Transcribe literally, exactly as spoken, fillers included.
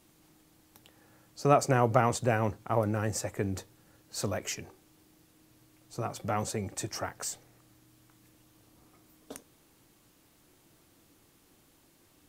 So that's now bounced down our nine second selection. So that's bouncing to tracks.